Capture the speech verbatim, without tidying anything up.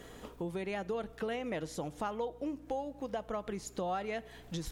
O vereador Clemerson falou um pouco da própria história de